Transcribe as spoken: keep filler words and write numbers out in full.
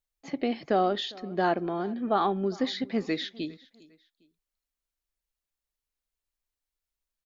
بهداشت، درمان و آموزش پزشکی